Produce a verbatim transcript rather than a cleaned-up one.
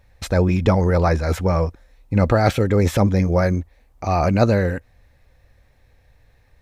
that we don't realize as well. You know, perhaps we're doing something when uh, another